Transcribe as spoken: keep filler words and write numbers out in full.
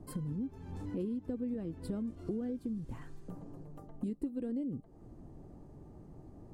저는 에이 더블유 알 점 오 알 지입니다. 유튜브로는